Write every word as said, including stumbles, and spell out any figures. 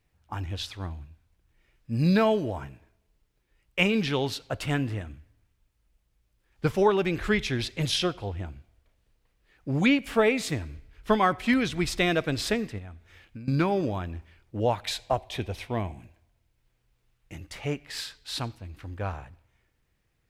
on his throne. No one. Angels attend him. The four living creatures encircle him. We praise him. From our pews, we stand up and sing to him. No one walks up to the throne and takes something from God